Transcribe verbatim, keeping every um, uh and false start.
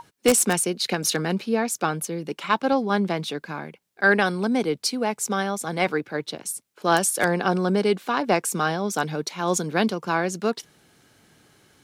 This message comes from N P R sponsor, the Capital One Venture Card. Earn unlimited two x miles on every purchase. Plus, earn unlimited five x miles on hotels and rental cars booked